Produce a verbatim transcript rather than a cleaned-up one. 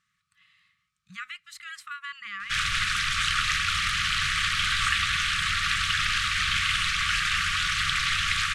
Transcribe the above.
Jeg vil ikke beskyldes for at være nærig.